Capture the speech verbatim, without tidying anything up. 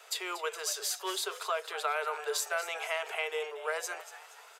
Two, with this exclusive collector's item, the stunning hand-painted resin